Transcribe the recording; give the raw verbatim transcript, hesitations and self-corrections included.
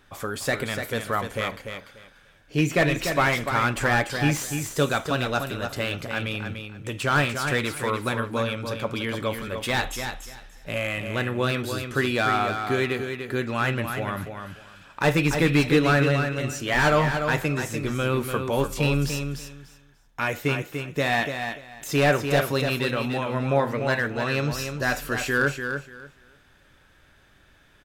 for a second and a fifth round pick. He's got an expiring contract. He's, he's still got plenty left in the tank. I mean, the Giants traded for Leonard Williams a couple years ago from the Jets, and Leonard Williams is pretty uh, good, good lineman for him. I think he's going to be a good lineman in Seattle. I think this is a good move for both teams. I think that Seattle definitely needed a more, more of a Leonard Williams. That's for sure.